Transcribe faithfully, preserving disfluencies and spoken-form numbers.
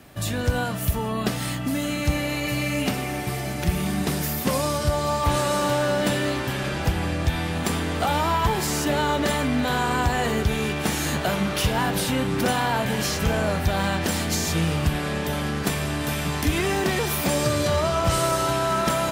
Your love for me. Captured by this love I see.